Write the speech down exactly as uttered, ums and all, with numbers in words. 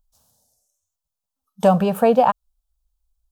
Don't be afraid to ask.